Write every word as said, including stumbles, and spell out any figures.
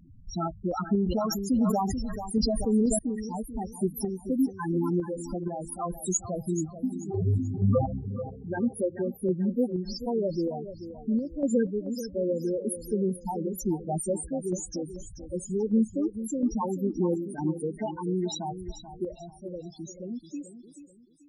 Schaffte Achilleus zugesagt, sich auf den nächsten Freitag für die Einnahme des Vergleichs auszusprechen. Sandsäcke für die Berufsfeuerwehr. Die Nürnberger Berufsfeuerwehr ist für den Fall des Hochwassers gerüstet. Es wurden fünfzehntausend neue Sandsäcke angeschafft. Der erforderliche Stand